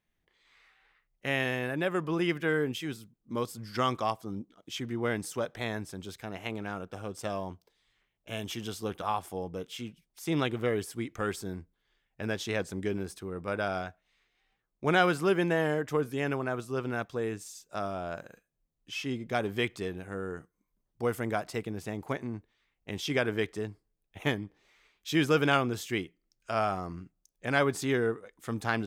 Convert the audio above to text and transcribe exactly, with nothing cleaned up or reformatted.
And I never believed her, and she was most drunk often. She'd be wearing sweatpants and just kind of hanging out at the hotel, and she just looked awful, but she seemed like a very sweet person and that she had some goodness to her. But uh, when I was living there, towards the end of when I was living in that place, uh, she got evicted. Her boyfriend got taken to San Quentin, and she got evicted, and she was living out on the street. Um, and I would see her from time to